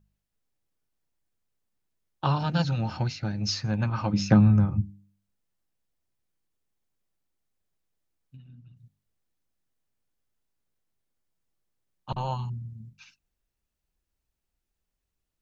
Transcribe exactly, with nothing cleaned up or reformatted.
啊，那种我好喜欢吃的，那个好香呢。嗯，哦，